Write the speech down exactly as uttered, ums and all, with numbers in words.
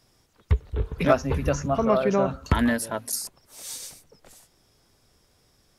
Ich weiß nicht, wie ich das mache, Alter. Hannes hat's.